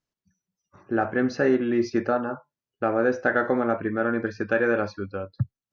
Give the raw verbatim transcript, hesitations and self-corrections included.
La premsa il·licitana la va destacar com a la primera universitària de la ciutat.